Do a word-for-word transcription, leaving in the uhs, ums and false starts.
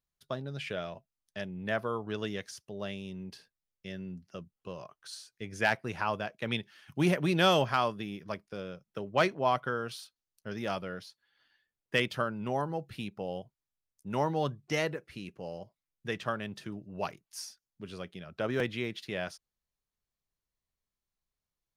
explained in the show and never really explained in the books exactly how that, I mean, we we know how the like the the White Walkers or the others, they turn normal people, normal dead people, they turn into whites, which is like, you know, W A G H T S.